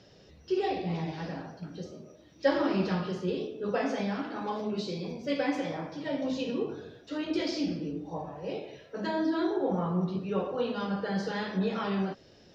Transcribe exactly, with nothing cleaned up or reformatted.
今天来来하다 좀 주세요. 정말 좀 주세요. 요반 사양, 나만 모르시는 세반 사양. 지금 무시로 조인제 시루를 거봐요. 어떤 사람 보면 무디비로 보이가 어떤 사람 미하려